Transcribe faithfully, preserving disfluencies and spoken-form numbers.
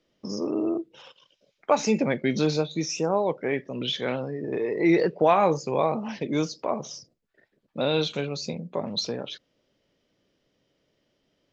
Mas, uh, pá, sim, também com a inteligência artificial, ok, estamos a chegar a, a, a quase lá, esse passo. Mas mesmo assim, pá, não sei, acho